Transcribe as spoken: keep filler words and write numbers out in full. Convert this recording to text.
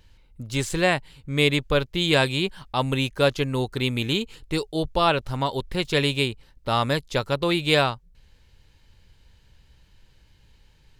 जिसलै मेरी भतरीआ गी अमरीका च नौकरी मिली ते ओह् भारत थमां उत्थै चली गेई तां में चकत होई गेआ।